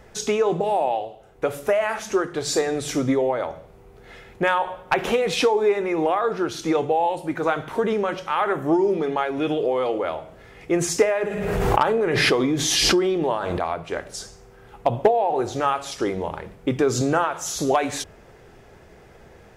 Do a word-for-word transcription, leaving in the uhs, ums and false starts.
steel ball, the faster it descends through the oil. Now, I can't show you any larger steel balls because I'm pretty much out of room in my little oil well. Instead, I'm going to show you streamlined objects. A ball is not streamlined. It does not slice.